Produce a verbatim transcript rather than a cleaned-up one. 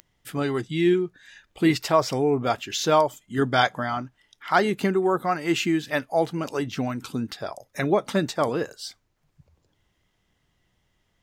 Familiar with you, please tell us a little about yourself, your background, how you came to work on issues, and ultimately join Clintel, and what Clintel is.